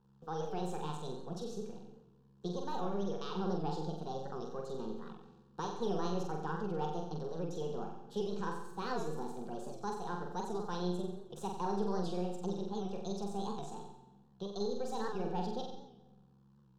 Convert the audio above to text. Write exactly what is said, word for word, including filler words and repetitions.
If all your friends start asking, what's your secret? Begin by ordering your at-home impression kit today for only fourteen ninety-five. Bite Cleaner Liners are doctor-directed and delivered to your door. Treatment costs thousands less than braces, plus they offer flexible financing, accept eligible insurance, and you can pay with your H S A F S A. Get eighty percent off your impression kit